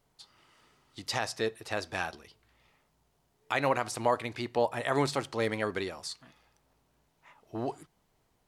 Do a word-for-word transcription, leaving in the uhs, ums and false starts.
You test it, it tests badly. I know what happens to marketing people. I, everyone starts blaming everybody else. Right.